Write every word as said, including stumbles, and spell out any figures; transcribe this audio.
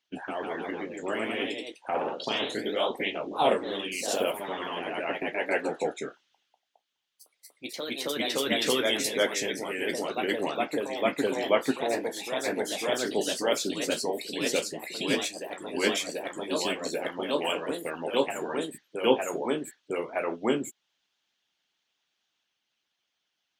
and how they're doing drainage, how the plants are developing, a lot of really neat stuff going on in agriculture. Utility, utility, utility, utility inspection is one of the big ones because electrical, electrical and the electrical stresses result in excessive switch, which is exactly what a thermal power is built for. So at a wind